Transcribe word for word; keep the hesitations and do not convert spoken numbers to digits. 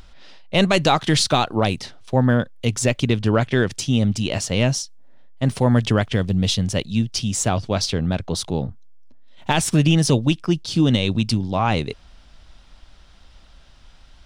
and by Doctor Scott Wright, former Executive Director of T M D S A S and former Director of Admissions at U T Southwestern Medical School. Ask the Dean is a weekly Q and A we do live